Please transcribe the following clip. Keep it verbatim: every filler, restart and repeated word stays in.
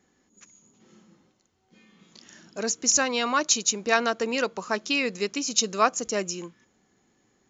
расписание матчей чемпионата мира по хоккею две тысячи двадцать один